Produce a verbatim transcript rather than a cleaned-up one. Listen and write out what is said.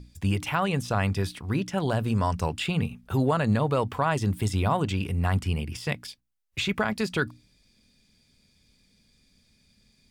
The Italian scientist Rita Levi-Montalcini, who won a Nobel Prize in Physiology in nineteen eighty-six. She practiced her